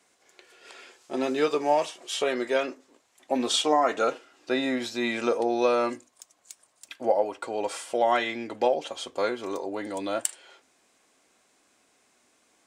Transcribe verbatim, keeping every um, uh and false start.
And then the other mod, same again. On the slider, they use these little, um, what I would call a flying bolt, I suppose, a little wing on there.